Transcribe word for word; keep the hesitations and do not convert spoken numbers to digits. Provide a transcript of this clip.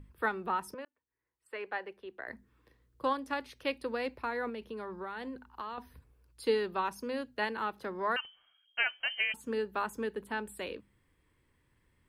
From Vossmuth, Saved by the Keeper. Colton Touch kicked away Pyro, making a run off to Vossmuth, then off to Roar. Vossmuth, Vossmuth attempt save.